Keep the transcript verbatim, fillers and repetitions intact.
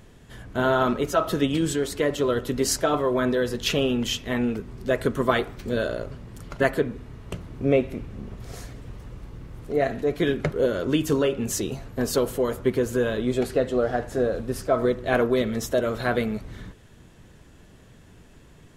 Um, it's up to the user scheduler to discover when there is a change, and that could provide, uh, that could make, yeah, that could uh, lead to latency and so forth, because the user scheduler had to discover it at a whim instead of having